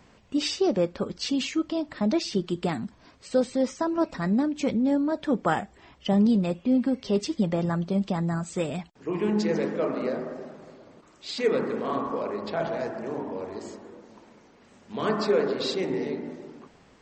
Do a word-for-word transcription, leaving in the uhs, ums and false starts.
Dishebe to chi shuken kanda shigigang, so so samlo tan namcho numa tubar, rangi ne dungu kechi be lamdun kanang se. Rudun chebe kablia, sheba de ma kore, chasha at no kores. Mancho ji shine,